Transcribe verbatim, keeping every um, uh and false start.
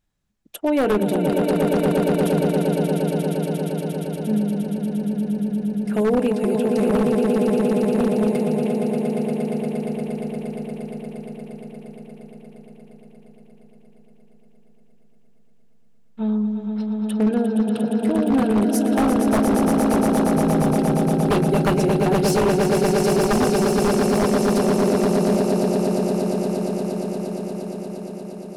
초여름 정도. 음, 겨울이 되게 좋네요. 아, 저는 도쿄는 스파스 약간 제가 날씨